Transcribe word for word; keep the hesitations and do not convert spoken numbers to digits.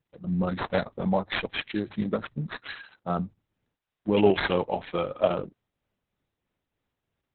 the most out of their Microsoft security investments. Um, we'll also offer uh,